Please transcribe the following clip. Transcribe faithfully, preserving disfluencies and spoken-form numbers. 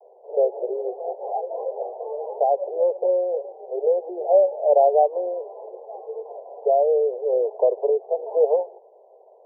साथियों से मिले भी हैं और आगामी चाहे कॉरपोरेशन के हो